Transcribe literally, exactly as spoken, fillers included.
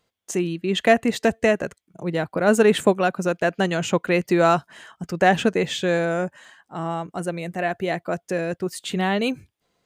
cé i vizsgát is tettél, tehát ugye akkor azzal is foglalkozott, tehát nagyon sokrétű a, a tudásod, és ö, a, az, amilyen terápiákat ö, tudsz csinálni.